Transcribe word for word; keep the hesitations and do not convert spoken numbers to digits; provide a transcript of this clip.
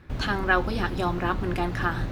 ทางเราก็อยากยอมรับเหมือนกันค่ะ